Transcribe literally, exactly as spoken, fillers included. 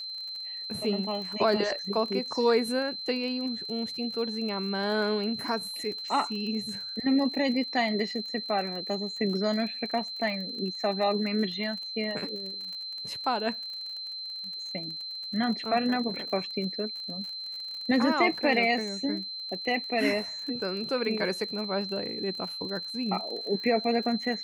Para não Sim. estar a dizer aqueles Olha, qualquer esquisitices. coisa, tem aí um um extintorzinho à mão, em caso de ser Ah, preciso. no meu prédio tem, deixa de ser parva. Estás a ser gozona, mas por acaso tem. E se houver alguma emergência, eh, Dispara. sim. Não, dispara Ok, não, vou buscar o extintor. Pronto. Mas Ah, até ok, ok, parece, ok. até parece Então, não estou a brincar, que eu sei que não vais dei- deitar fogo à cozinha. ah, o pior que pode acontecer é